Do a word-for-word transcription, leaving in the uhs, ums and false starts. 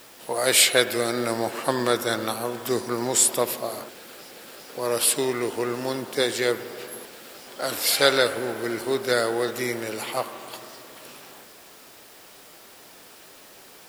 وأشهد أن محمدًا عبده المصطفى ورسوله المنتجب أرسله بالهدى ودين الحق